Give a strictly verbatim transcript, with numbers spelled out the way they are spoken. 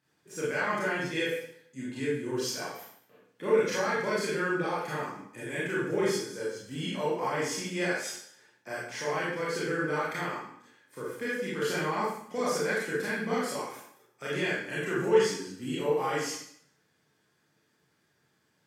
It's a Valentine's gift you give yourself. Go to Triplexaderm dot com and enter VOICES, that's V O I C E S, at Triplexaderm dot com for fifty percent off plus an extra ten bucks off. Again, enter VOICES, V O I C E S.